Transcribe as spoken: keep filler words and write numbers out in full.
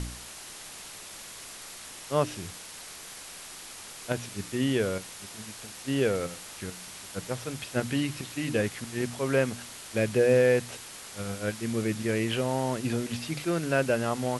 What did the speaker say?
Non, c'est ah, c'est des pays, euh, des conditions de vie euh, que que pas personne. Puis c'est un pays qui tu sais, il a accumulé les problèmes, la dette, euh, les mauvais dirigeants. Ils ont eu le cyclone là dernièrement